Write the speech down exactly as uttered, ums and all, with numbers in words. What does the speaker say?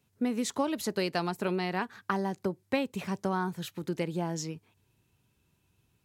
Με δυσκόλεψε το ήττα μας τρομέρα, αλλά το πέτυχα το άνθος που του ταιριάζει.